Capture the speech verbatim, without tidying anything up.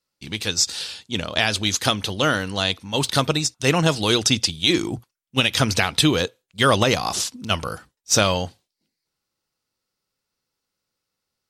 Because, you know, as we've come to learn, like most companies, they don't have loyalty to you. When it comes down to it, you're a layoff number. So